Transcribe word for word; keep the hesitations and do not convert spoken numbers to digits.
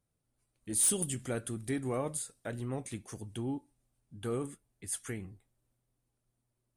Les sources du plateau d'Edwards alimentent les cours d'eau Dove et Spring.